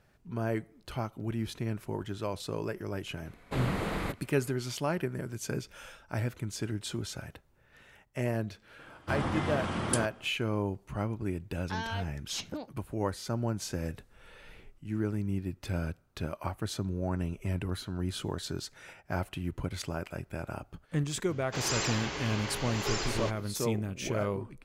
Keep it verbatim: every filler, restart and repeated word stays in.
my talk, what do you stand for, which is also Let Your Light Shine. Because there's a slide in there that says, I have considered suicide. And I did that, that show probably a dozen uh, times before someone said, you really needed to to offer some warning and or some resources after you put a slide like that up. And just go back a second and explain for people so, who haven't so, seen that show. Well,